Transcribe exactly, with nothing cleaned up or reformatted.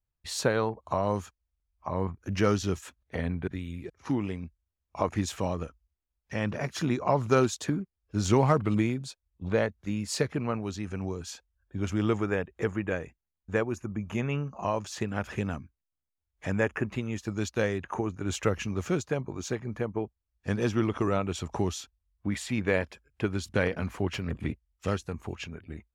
sale of, of Joseph and the fooling of his father. And actually, of those two, the Zohar believes that the second one was even worse, because we live with that every day. That was the beginning of Sinat Chinam. And that continues to this day. It caused the destruction of the first temple, the second temple. And as we look around us, of course, we see that to this day, unfortunately, most unfortunately.